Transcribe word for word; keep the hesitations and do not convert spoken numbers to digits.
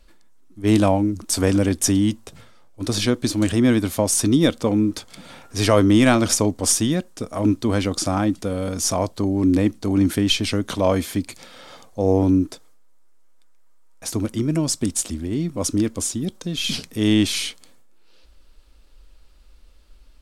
wie lange, zu welcher Zeit. Und das ist etwas, was mich immer wieder fasziniert. Und es ist auch in mir eigentlich so passiert. Und du hast ja gesagt, äh, Saturn, Neptun im Fisch ist rückläufig. Und es tut mir immer noch ein bisschen weh. Was mir passiert ist, ist,